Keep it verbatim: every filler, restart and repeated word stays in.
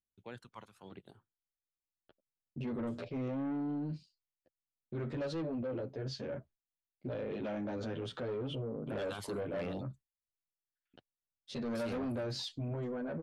¿Cuál es tu parte favorita? Yo creo que, mm, yo creo que la segunda o la tercera, la de la venganza de los caídos o la La de casa de Oscuro los de la caídos. Luna. Siento que la Sí, segunda es muy buena